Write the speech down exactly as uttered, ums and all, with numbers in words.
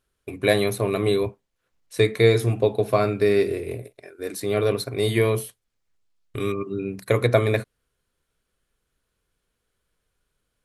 cumpleaños a un amigo. Sé que es un poco fan de del Señor de los Anillos. Mm, creo que también de